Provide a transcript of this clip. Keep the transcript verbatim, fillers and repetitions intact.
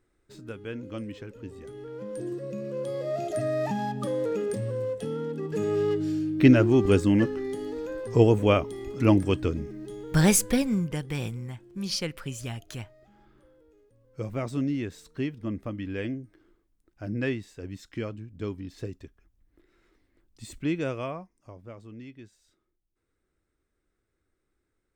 da ben gant Michel Prisiat. Kenavo brezhonok, au revoir, langue bretonne. Brespen da ben, Michel Prisiat. Ur varzoni e skrivt gant famileng, a neiz a viskurdu daouvil seitek. Displeg a ra ar varzonigez